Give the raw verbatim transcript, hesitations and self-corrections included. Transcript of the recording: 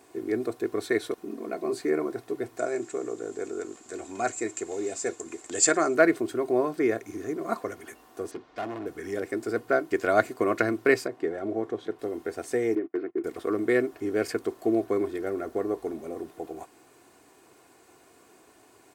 viendo este proceso, no la considero, metes tú, que está dentro de, lo, de, de, de, de los márgenes que podía hacer, porque le echaron a andar y funcionó como dos días, y de ahí no bajo la pileta. Entonces, estamos, le pedí a la gente de ese plan que trabaje con otras empresas, que veamos otros, ¿cierto?, empresas serias, empresas que te resuelven bien, y ver, ¿cierto?, cómo podemos llegar a un acuerdo con un valor un poco más